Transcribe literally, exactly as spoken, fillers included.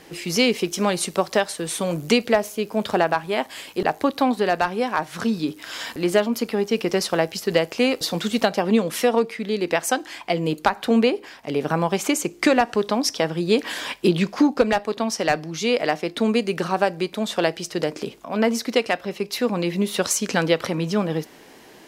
Fusée, effectivement, les supporters se sont déplacés contre la barrière et la potence de la barrière a vrillé. Les agents de sécurité qui étaient sur la piste d'athlée sont tout de suite intervenus, ont fait reculer les personnes. Elle n'est pas tombée, elle est vraiment restée, c'est que la potence qui a vrillé. Et du coup, comme la potence, elle a bougé, elle a fait tomber des gravats de béton sur la piste d'athlée. On a discuté avec la préfecture, on est venu sur site lundi après-midi, on est resté